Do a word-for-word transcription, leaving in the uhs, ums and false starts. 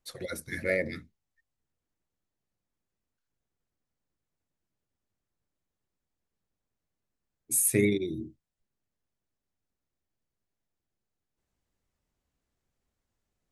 Sur las terrenas. Sí,